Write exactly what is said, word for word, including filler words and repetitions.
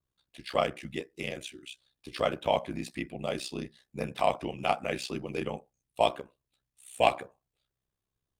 to try to get answers, to try to talk to these people nicely, and then talk to them not nicely when they don't. Fuck them. Fuck them.